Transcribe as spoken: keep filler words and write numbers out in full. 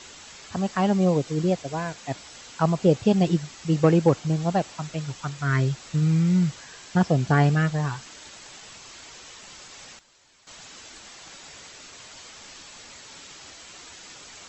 ทำคล้ายๆโรมิโอกับจูเลียตแต่ว่าแบบเอามาเปรียบเทียบในอีกอีกบริบทหนึ่งว่าแบบความเป็นกับความตายอืมน่าสนใจมากเลยค่ะ